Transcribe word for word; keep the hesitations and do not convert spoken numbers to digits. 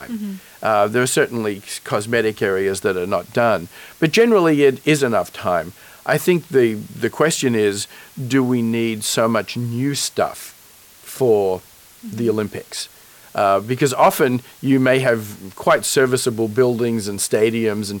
Mm-hmm. Uh, there are certainly cosmetic areas that are not done, but generally it is enough time. I think the the question is, do we need so much new stuff for mm-hmm. the Olympics? Uh, because often you may have quite serviceable buildings and stadiums and